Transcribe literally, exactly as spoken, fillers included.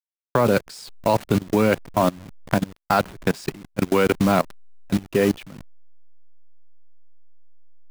products often work on kind of advocacy and word of mouth and engagement.